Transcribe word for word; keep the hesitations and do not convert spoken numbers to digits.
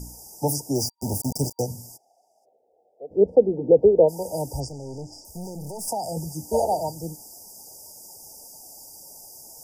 Hvorfor skulle jeg finde det tilstand? Efter de bliver bedt om det af personalet. Men hvorfor er det, de beder dig om det?